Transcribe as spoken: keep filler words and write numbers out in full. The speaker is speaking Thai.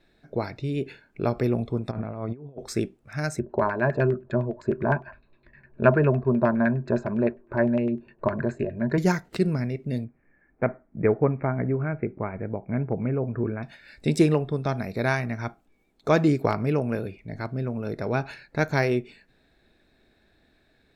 กว่าที่เราไปลงทุนตอนเราอายุหกสิบ ห้าสิบกว่าแล้วจะจะหกสิบแล้วแล้วไปลงทุนตอนนั้นจะสำเร็จภายในก่อนเกษียณมันก็ยากขึ้นมานิดนึงแต่เดี๋ยวคนฟังอายุห้าสิบกว่าจะบอกงั้นผมไม่ลงทุนแล้วจริงๆลงทุนตอนไหนก็ได้นะครับก็ดีกว่าไม่ลงเลยนะครับไม่ลงเลยแต่ว่าถ้าใคร